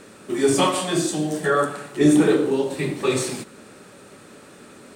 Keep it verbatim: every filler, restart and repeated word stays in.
But the assumption is Solterra is that it will take place in